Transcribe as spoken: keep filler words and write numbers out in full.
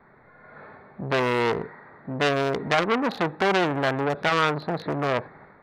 de, de, de algunos sectores de la Libertad Avanza, sino